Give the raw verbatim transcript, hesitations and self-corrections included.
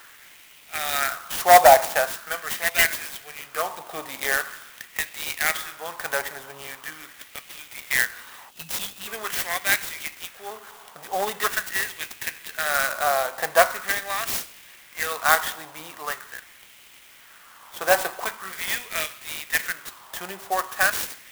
uh, Schwalbach's test. Remember, Schwalbach's is when you don't occlude the ear, and the absolute bone conduction is when you do occlude the ear. Even with Schwalbach's, you get equal. The only difference is with con uh, uh, conductive hearing loss, it'll actually be lengthened. So that's a quick review of the different tuning fork tests.